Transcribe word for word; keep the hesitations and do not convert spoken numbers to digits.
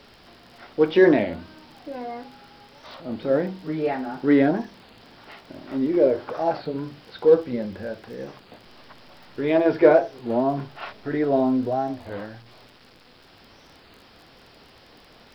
What's your name? Rihanna. I'm sorry? Rihanna. Rihanna? And you got an awesome scorpion tattoo. Rihanna's got long, pretty long blonde hair.